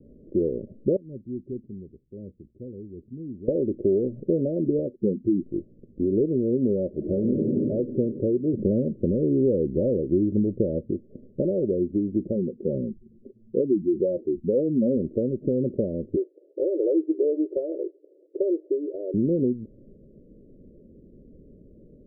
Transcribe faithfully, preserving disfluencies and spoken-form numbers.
skill. Button up your kitchen with a splash of color with new wall decor or non-accent pieces. Your living room will offer paintings, accent tables, lamps, and area rugs, all at reasonable prices and always easy payment plans. Everidge's offers bone and furniture and appliances and lazy boy recliners. Come see our many